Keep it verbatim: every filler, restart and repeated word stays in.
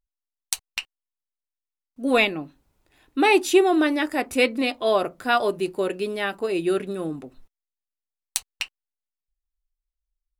Gweno. Mae chiemo ma nyaka tedne or ka odhi korgi nyako e yor nyombo.